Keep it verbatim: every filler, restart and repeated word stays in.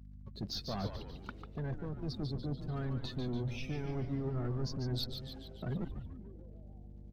spot. And I thought this was a good time to share with you and our listeners a